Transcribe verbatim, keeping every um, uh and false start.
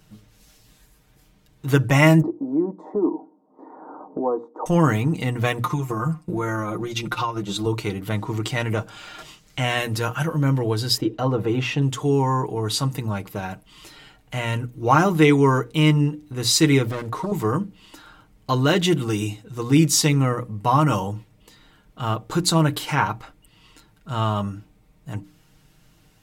The band U two was touring in Vancouver, where uh, Regent College is located, Vancouver, Canada. And uh, I don't remember, was this the Elevation Tour or something like that? And while they were in the city of Vancouver, allegedly the lead singer Bono uh, puts on a cap um, and